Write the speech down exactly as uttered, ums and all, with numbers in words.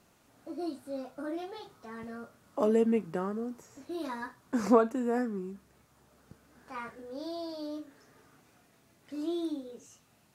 They say Ole McDonald. Ole McDonald's? Yeah. What does that mean? That means please.